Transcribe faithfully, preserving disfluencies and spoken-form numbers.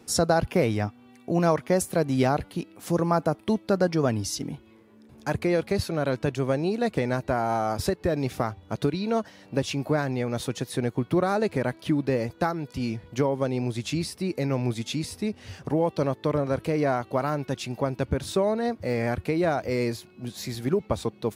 Sadarkeia, una orchestra di archi formata tutta da giovanissimi. Archeia Orchestra è una realtà giovanile che è nata sette anni fa a Torino, da cinque anni è un'associazione culturale che racchiude tanti giovani musicisti e non musicisti, ruotano attorno ad Archeia quaranta cinquanta persone e Archeia è, si sviluppa sotto